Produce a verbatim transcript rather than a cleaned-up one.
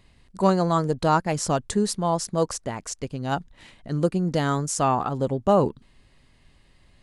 Going along the dock, I saw two small smokestacks sticking up, and looking down saw a little boat.